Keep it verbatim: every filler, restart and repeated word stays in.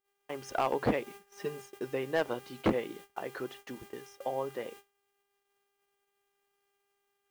Times are okay, since they never decay. I could do this all day.